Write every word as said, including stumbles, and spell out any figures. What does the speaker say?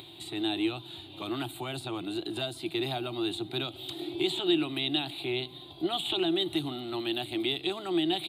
escenario con una fuerza, bueno, ya, ya si querés hablamos de eso, pero eso del homenaje no solamente es un homenaje en vida, es un homenaje